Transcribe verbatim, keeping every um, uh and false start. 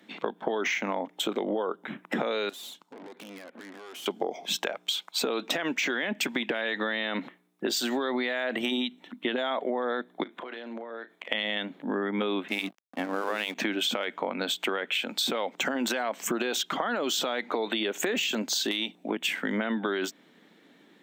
proportional to the work because we're looking at reversible steps. So the temperature entropy diagram, this is where we add heat, get out work, we put in work, and we remove heat, and we're running through the cycle in this direction. So turns out for this Carnot cycle, the efficiency, which remember is